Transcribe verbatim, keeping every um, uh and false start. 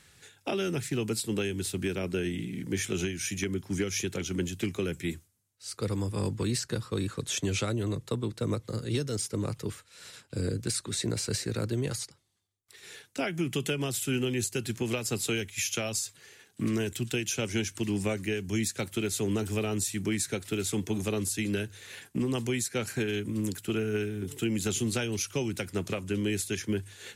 Ale na chwilę obecną dajemy sobie radę i myślę, że już idziemy ku wiośnie, także będzie tylko lepiej. Skoro mowa o boiskach, o ich odśnieżaniu, no to był temat, jeden z tematów dyskusji na sesji Rady Miasta. Tak, był to temat, który no niestety powraca co jakiś czas. Tutaj trzeba wziąć pod uwagę boiska, które są na gwarancji, boiska, które są pogwarancyjne. No na boiskach, które, którymi zarządzają szkoły tak naprawdę my jesteśmy